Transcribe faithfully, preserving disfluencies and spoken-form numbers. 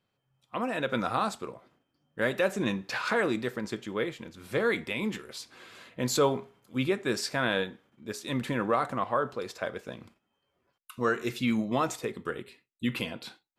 I'm going to end up in the hospital, right? That's an entirely different situation. It's very dangerous. And so we get this kind of this in between a rock and a hard place type of thing, where if you want to take a break, you can't.